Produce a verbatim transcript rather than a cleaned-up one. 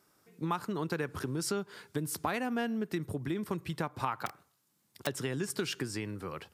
machen unter der Prämisse, wenn Spider-Man mit dem Problem von Peter Parker als realistisch gesehen wird,